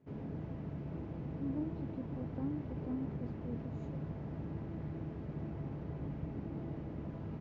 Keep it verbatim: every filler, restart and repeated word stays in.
мультики про танки танки из будущего